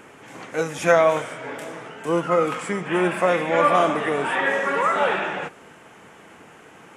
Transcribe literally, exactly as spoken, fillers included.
as a child, those were probably the two greatest fights of all time because